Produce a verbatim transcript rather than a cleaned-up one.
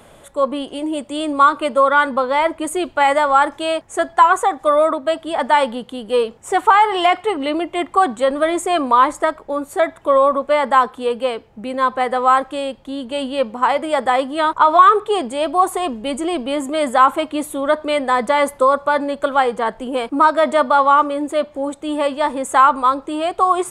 को भी इन्हीं तीन माह के दौरान बगैर किसी पैदावार के सतासठ करोड़ रुपए की अदायगी की गई। सफायर इलेक्ट्रिक लिमिटेड को जनवरी से मार्च तक उनसठ करोड़ रुपए अदा किए गए। बिना पैदावार के की गई ये भारी अदायगियां आवाम की जेबों से बिजली बिल में इजाफे की सूरत में नाजायज तौर पर निकलवाई जाती है, मगर जब आवाम इनसे पूछती है या हिसाब मांगती है तो इस